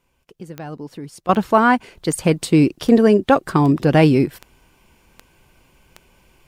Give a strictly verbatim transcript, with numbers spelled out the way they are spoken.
is available through Spotify. Just head to kindling dot com dot a u.